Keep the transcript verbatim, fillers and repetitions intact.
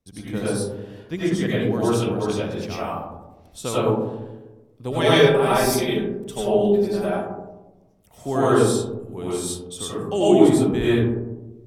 because things are getting worse and worse at his job. So the way that I see it told is that Horace was sort of always a bit